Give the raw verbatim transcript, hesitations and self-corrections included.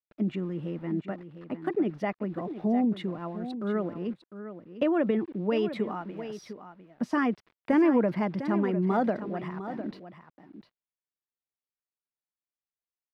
in Julie Haven, but I couldn't exactly go home two hours early. It would have been way too obvious. Besides, then I would have had to tell my mother what happened.